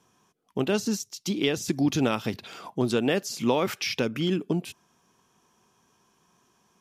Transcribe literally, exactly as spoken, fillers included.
Und das ist die erste gute Nachricht. Unser Netz läuft stabil und